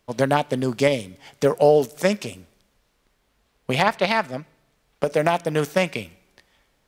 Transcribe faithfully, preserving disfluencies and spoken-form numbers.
Well, they're not the new game. They're old thinking. We have to have them, but they're not the new thinking.